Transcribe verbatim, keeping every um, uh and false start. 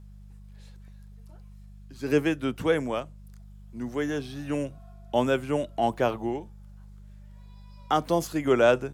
J'ai rêvé de toi et moi. Nous voyagions en avion en cargo. Intense rigolade.